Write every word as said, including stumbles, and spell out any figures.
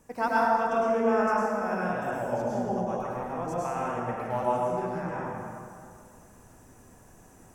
นะครับเราจะมีเวลาสักประมาณสองชั่วโมงก่อนนะครับว่าสปาเป็นคอร์สที่ห้า